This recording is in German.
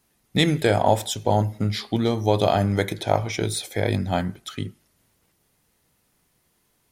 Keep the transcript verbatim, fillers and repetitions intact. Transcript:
Neben der aufzubauenden Schule wurde ein vegetarisches Ferienheim betrieben.